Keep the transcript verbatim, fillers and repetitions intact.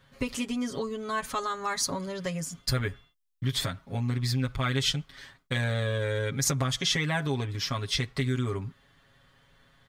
Beklediğiniz oyunlar falan varsa onları da yazın. Tabii. Lütfen. Onları bizimle paylaşın. Ee, mesela başka şeyler de olabilir şu anda. Chat'te görüyorum.